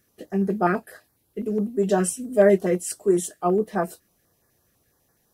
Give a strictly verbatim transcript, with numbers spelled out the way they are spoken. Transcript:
and the back, it would be just very tight squeeze. I would have